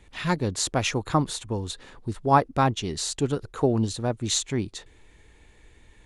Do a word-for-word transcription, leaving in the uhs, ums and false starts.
Haggard special constables with white badges stood at the corners of every street.